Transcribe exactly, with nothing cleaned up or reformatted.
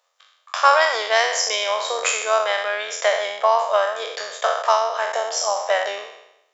Current events may also trigger memories that involve a need to stockpile items of value.